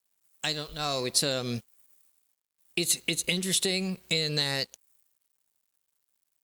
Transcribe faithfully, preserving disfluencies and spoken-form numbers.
I don't know. It's um, it's it's interesting in that